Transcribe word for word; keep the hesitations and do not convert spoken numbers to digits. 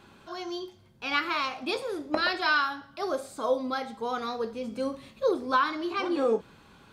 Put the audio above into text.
with me. And I had, this is my job, it was so much going on with this dude. He was lying to me, having me